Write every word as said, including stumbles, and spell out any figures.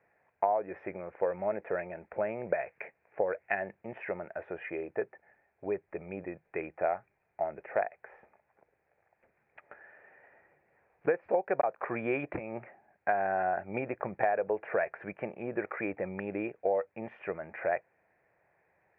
audio signal for monitoring and playing back for an instrument associated with the MIDI data on the tracks. Let's talk about creating uh, MIDI compatible tracks. We can either create a MIDI or instrument track.